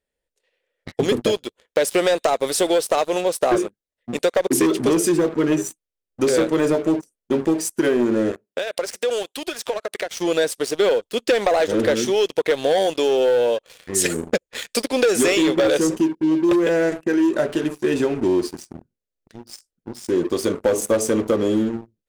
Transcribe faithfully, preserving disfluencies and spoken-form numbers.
Comi tudo, pra experimentar, pra ver se eu gostava ou não gostava. Então acaba que você, tipo... Doce japonês, doce é. japonês é um pouco, um pouco estranho, né? É, parece que tem um... Tudo eles colocam Pikachu, né? Você percebeu? Tudo tem a embalagem uhum. do Pikachu, do Pokémon, do... Uhum. Tudo com desenho, parece. Eu tenho a impressão que tudo é aquele, aquele feijão doce, assim. Não sei, eu tô sendo, posso estar sendo também